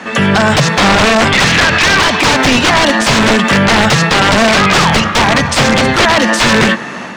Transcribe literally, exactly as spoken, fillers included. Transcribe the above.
Uh, uh, I got the attitude, uh, uh, the attitude of gratitude.